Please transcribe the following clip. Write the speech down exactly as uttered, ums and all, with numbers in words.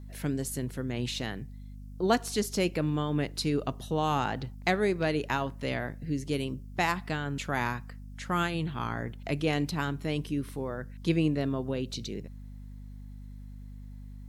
from this information. Let's just take a moment to applaud everybody out there who's getting back on track, trying hard. Again, Tom, thank you for giving them a way to do that.